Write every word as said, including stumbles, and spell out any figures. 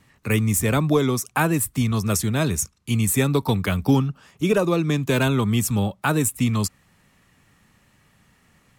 reiniciarán vuelos a destinos nacionales, iniciando con Cancún, y gradualmente harán lo mismo a destinos